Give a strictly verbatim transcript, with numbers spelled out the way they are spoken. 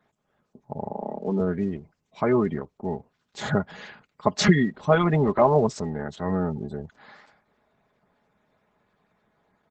어, 오늘이 화요일이었고, 제가 갑자기 화요일인 걸 까먹었었네요. 저는 이제